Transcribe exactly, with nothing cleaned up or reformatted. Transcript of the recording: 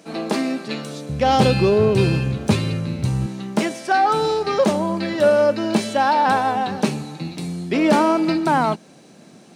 You just gotta go. It's over on the other side, beyond the mountain.